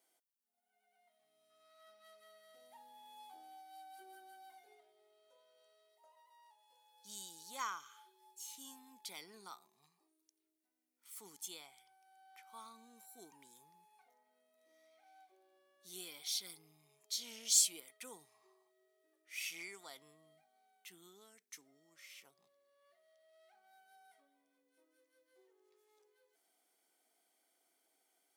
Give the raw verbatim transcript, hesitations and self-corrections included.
已亚清枕冷，复见窗户明。夜深知雪重，时闻折竹声。